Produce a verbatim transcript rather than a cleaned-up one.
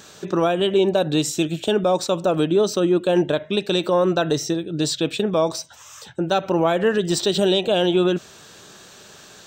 provided in the description box of the video, so you can directly click on the description box, the provided registration link, and you will